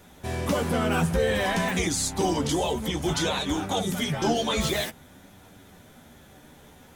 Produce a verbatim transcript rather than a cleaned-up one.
Cotanas B R. Estúdio ao vivo diário com Viduma e Gé.